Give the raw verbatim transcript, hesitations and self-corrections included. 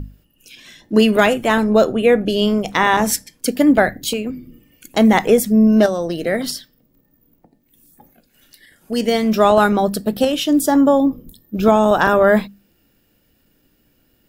We write down what we are being asked to convert to, and that is milliliters. We then draw our multiplication symbol, draw our